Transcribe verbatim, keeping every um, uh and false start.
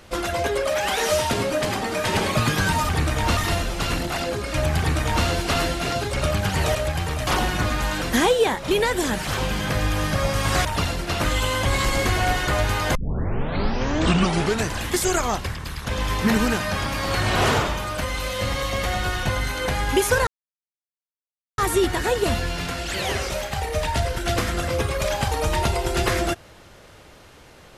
هيا لنذهب. إنه بنك، بسرعة من هنا، بسرعة. عزيز تغير.